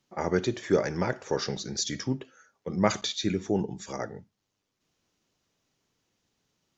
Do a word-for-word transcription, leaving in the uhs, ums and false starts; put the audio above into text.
arbeitet für ein Marktforschungsinstitut und macht Telefonumfragen.